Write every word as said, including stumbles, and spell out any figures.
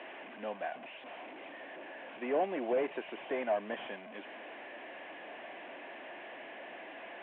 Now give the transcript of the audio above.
no match. The only way to sustain our mission is